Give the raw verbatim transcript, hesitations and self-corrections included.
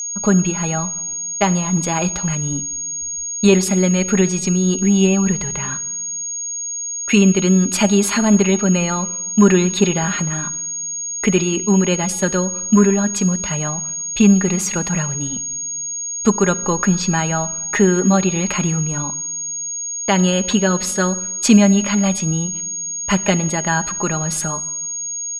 곤비하여 땅에 앉아 애통하니 예루살렘의 부르짖음이 위에 오르도다. 귀인들은 자기 사환들을 보내어 물을 기르라 하나 그들이 우물에 갔어도 물을 얻지 못하여 빈 그릇으로 돌아오니 부끄럽고 근심하여 그 머리를 가리우며 땅에 비가 없어 지면이 갈라지니 밭 가는 자가 부끄러워서